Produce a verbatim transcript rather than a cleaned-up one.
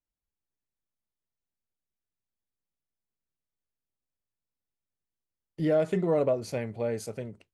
Yeah, I think we're on about the same place. I think